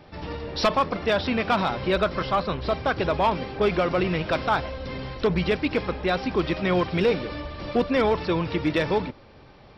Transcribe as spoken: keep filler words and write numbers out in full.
सपा प्रत्याशी ने कहा कि अगर प्रशासन सत्ता के दबाव में कोई गड़बड़ी नहीं करता है तो बीजेपी के प्रत्याशी को जितने वोट मिलेंगे उतने वोट से उनकी विजय होगी।